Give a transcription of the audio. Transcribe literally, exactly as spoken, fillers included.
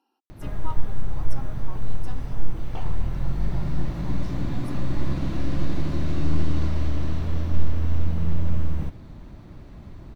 接骨紅果汁可以增強免疫力